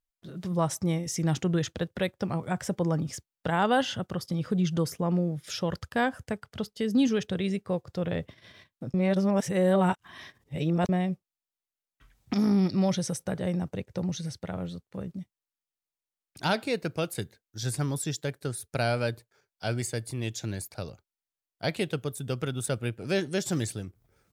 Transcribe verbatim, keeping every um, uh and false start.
vlastne si naštuduješ pred projektom a ak sa podľa nich správaš a proste nechodíš do slamu v šortkách, tak proste znižuješ to riziko, ktoré hej, máme. Môže sa stať aj napriek tomu, že sa správaš zodpovedne. A aký je to pocit, že sa musíš takto správať, aby sa ti niečo nestalo? Aký je to pocit dopredu sa pripraviť? Vieš, vieš, čo myslím?